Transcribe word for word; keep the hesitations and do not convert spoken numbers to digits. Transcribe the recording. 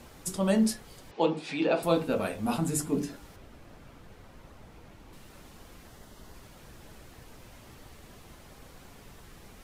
Instrument und viel Erfolg dabei. Machen Sie es gut.